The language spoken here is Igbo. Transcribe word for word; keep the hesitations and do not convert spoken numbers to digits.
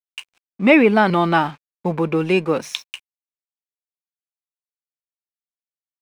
Maryland nọ na obodo Lagos.